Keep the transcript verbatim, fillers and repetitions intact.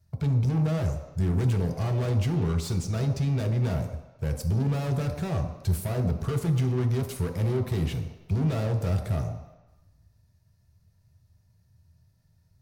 Up in Blue Nile, the original online jeweler since nineteen ninety-nine. That's Blue Nile dot com to find the perfect jewelry gift for any occasion. Blue Nile dot com.